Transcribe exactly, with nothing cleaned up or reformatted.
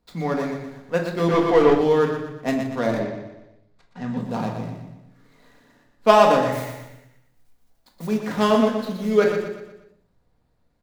This morning, let's go before the Lord and pray, and we'll dive in. Father, we come to you at